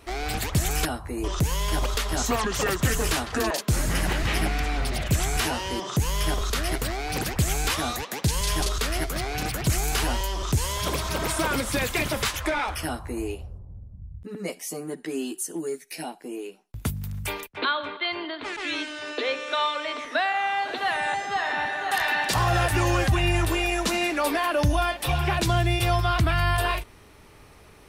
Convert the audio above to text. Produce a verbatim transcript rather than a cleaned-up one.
Copy. Simon says, get the fuck up. Copy. Simon says, get the fuck up. Copy. Mixing the beats with Copy. Out in the street, they call it murder. All I do is win, win, win, no matter what. Got money on my mind like